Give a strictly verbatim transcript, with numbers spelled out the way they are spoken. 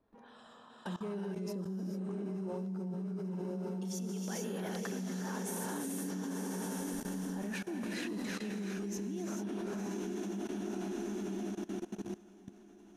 И все не поверят, кроме нас. Хорошо бы шить шум без смеха.